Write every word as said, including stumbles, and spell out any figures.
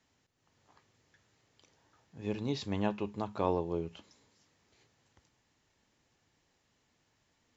вернись меня тут накалывают